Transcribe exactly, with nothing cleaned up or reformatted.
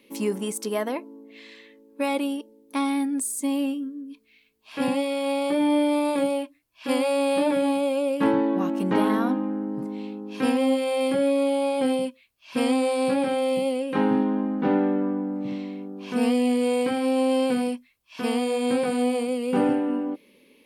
A few of these together. Ready and sing. Hey, hey. Walking down. Hey, hey. Hey, hey.